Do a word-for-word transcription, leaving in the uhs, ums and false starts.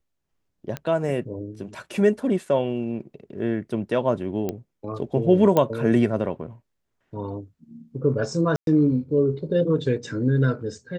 약간의 어, 좀 다큐멘터리성을 좀 떼어가지고 아, 조금 그, 호불호가 어, 갈리긴 하더라고요. 어, 그 말씀하신 걸 토대로 저의 장르나 그 스타일